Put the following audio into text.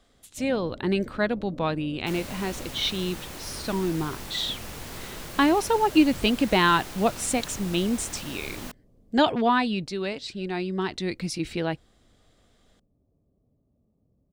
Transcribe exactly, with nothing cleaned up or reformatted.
Still an incredible body, and it has achieved so much. I also want you to think about what sex means to you. Not why you do it. You know, you might do it because you feel like